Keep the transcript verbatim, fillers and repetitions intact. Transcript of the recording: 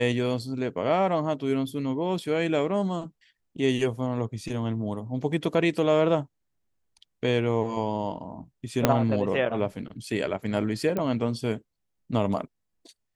Ellos le pagaron, ajá, tuvieron su negocio ahí, la broma, y ellos fueron los que hicieron el muro. Un poquito carito, la verdad, pero hicieron el No, se lo muro a la hicieron. final. Sí, a la final lo hicieron, entonces, normal.